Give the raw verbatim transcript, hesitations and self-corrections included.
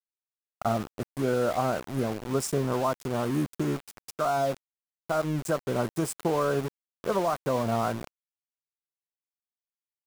Um, if you're on, you know, listening or watching our YouTube, subscribe, come jump in our Discord. We have a lot going on.